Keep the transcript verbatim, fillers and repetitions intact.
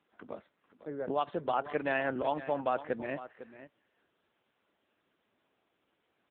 के पास, वो आपसे बात करने आए हैं, लॉन्ग फॉर्म बात करने हैं,